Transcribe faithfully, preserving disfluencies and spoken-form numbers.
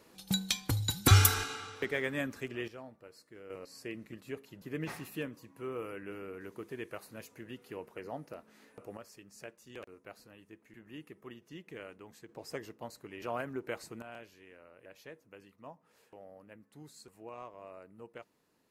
Kagane intrigue les gens parce que c'est une culture qui, qui démystifie un petit peu le, le côté des personnages publics qu'ils représentent. Pour moi, c'est une satire de personnalités publiques et politiques. Donc c'est pour ça que je pense que les gens aiment le personnage et, euh, et achètent, basiquement. On aime tous voir euh, nos personnages.